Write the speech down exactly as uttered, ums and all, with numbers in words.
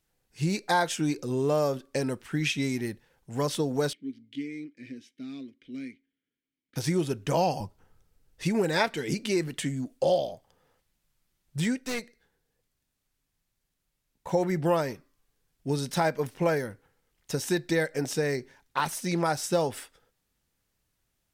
He actually loved and appreciated Russell Westbrook's game and his style of play. Because he was a dog. He went after it. He gave it to you all. Do you think Kobe Bryant was the type of player to sit there and say, I see myself